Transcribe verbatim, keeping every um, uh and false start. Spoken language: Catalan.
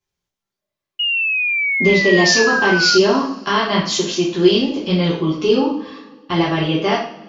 Des de la seva aparició ha anat substituint en el cultiu a la varietat